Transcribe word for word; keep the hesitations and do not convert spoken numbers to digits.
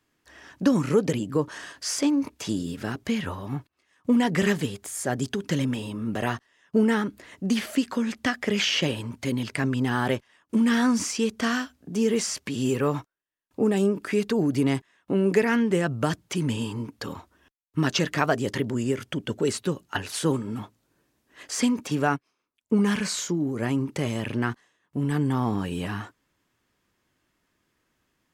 Don Rodrigo sentiva però una gravezza di tutte le membra, una difficoltà crescente nel camminare, una ansietà di respiro, una inquietudine, un grande abbattimento, ma cercava di attribuir tutto questo al sonno. Sentiva un'arsura interna, una noia.